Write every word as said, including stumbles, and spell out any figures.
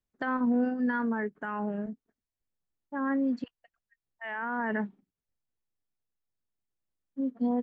ता हूँ ना मरता हूँ। क्या नहीं जीता यार।